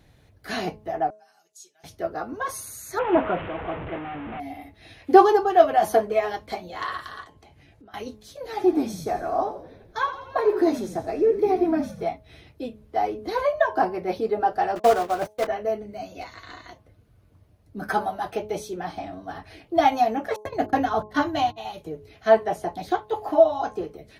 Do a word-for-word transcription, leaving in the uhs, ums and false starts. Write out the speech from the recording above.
帰ったら、うちの人が真っ青なこと怒ってまんねん。どこでブラブラ遊んでやがったんやーって。まあ、いきなりでっしゃろ。あんまり悔しさが言うてやりまして。一体誰のおかげで昼間からゴロゴロしてられるねんやーって。向こうも負けてしまへんわ。何を抜かしてんのこのおかめって言って。腹立つさんがちょっとこうって言って。